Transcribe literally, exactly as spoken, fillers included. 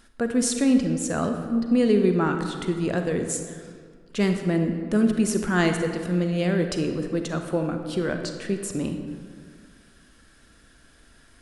but restrained himself and merely remarked to the others, "Gentlemen, don't be surprised at the familiarity with which our former curate treats me."